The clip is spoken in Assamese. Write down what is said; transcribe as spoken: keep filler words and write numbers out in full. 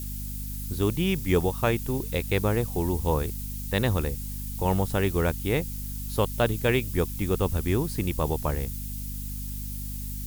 যদি ব্যৱসায়টো একেবাৰে সৰু হয়, তেনেহ'লে কৰ্মচাৰীগৰাকীয়ে স্বত্বাধিকাৰীক ব্যক্তিগতভাৱেও চিনি পাব পাৰে।